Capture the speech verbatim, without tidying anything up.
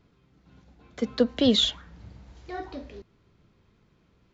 Ты тупишь. Кто тупит?